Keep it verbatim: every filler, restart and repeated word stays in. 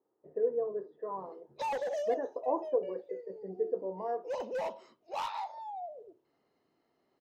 Ithuriel is strong. Let us also worship this invisible marvel.